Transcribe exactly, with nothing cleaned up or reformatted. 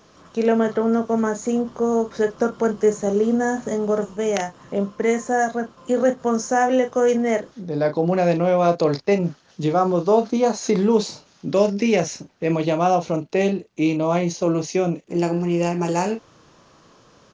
Kilómetro uno coma cinco, sector Puente Salinas, en Gorbea. Empresa irresponsable Codiner. De la comuna de Nueva Tolten. Llevamos dos días sin luz. Dos días. Hemos llamado a Frontel y no hay solución. En la comunidad de Malal.